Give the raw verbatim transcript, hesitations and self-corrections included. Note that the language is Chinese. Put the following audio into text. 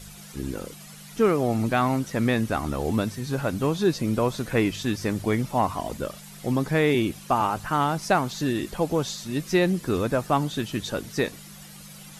是的，就是我们刚刚前面讲的，我们其实很多事情都是可以事先规划好的，我们可以把它像是透过时间格的方式去呈现。